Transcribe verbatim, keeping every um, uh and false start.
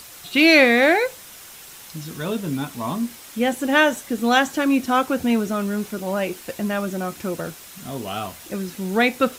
Sheer? Has it really been that long? Yes, it has, because the last time you talked with me was on Room for the Life, and that was in October. Oh, wow. It was right before